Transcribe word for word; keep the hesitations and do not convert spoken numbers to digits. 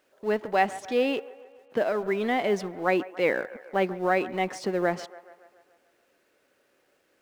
With Westgate, the arena is right there, like right next to the restaurant.